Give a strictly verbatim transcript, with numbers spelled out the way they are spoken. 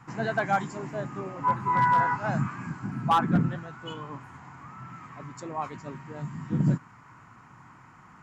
इतना ज़्यादा गाड़ी चलता है तो डर भी लगता रहता है पार करने में। तो अभी चलो आगे चलते हैं।